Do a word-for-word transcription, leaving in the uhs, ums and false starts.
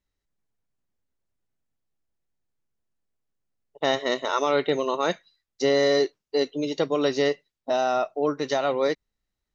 হ্যাঁ, হ্যাঁ, হ্যাঁ, আমার ওইটাই মনে হয় যে এ, তুমি যেটা বললে যে ওল্ড যারা রয়েছে